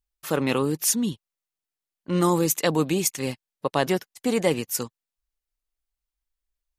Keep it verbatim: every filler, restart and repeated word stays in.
формируют СМИ. Новость об убийстве попадет в передовицу.